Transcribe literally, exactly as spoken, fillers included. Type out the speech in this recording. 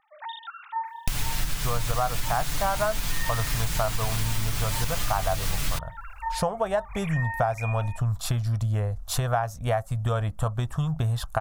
جاذبه رو کشف کردن، حالا تونستن به اون نیروی جاذبه غلبه بکنن. شما باید بدونید وضع مالیتون چه جوریه، چه وضعیتی دارید تا بتونید بهش